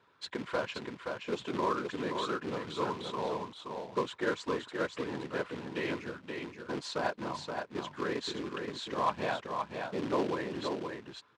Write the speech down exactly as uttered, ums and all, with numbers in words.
confession, confession, just in order to make certain of his own soul, soul, though scarcely expecting any definite danger, danger, and sat now, sat his grace in grace, straw hat, straw hat, in no way, in no way, just